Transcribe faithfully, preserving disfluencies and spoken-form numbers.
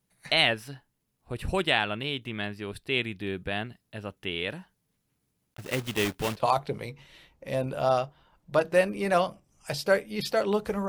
ez, hogy hogy áll a négydimenziós téridőben ez a tér, az egyidejű pont. Talk to me, and uh, but then you know, I start you start looking